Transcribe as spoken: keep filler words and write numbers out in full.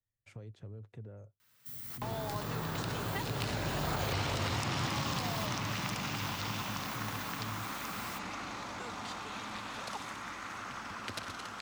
شوية شباب كده.